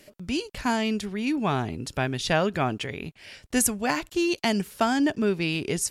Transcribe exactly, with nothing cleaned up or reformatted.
Be Kind Rewind by Michel Gondry. This wacky and fun movie is